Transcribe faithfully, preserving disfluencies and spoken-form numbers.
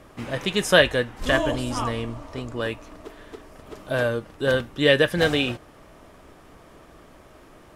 I think it's like a Japanese name. I think like, uh, uh yeah, definitely.